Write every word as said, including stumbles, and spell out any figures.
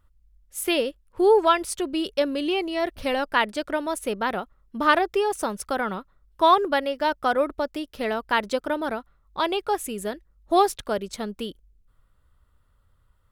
ସେ 'ହୁ wants two ବି ଏ millionaire' ଖେଳ କାର୍ଯ୍ୟକ୍ରମ ସେବାର ଭାରତୀୟ ସଂସ୍କରଣ, 'କୌନ୍ ବନେଗା କରୋଡ଼୍‌ପତି' ଖେଳ କାର୍ଯ୍ୟକ୍ରମର ଅନେକ ସିଜନ୍ ହୋଷ୍ଟ୍ କରିଛନ୍ତି ।